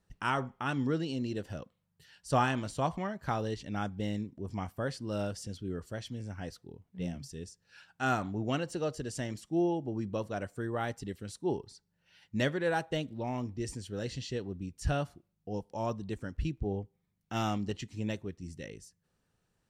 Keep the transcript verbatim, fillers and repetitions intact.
I, I'm really in need of help. So I am a sophomore in college, and I've been with my first love since we were freshmen in high school. Damn, mm-hmm. sis. Um, we wanted to go to the same school, but we both got a free ride to different schools. Never did I think long distance relationship would be tough with all the different people um, that you can connect with these days.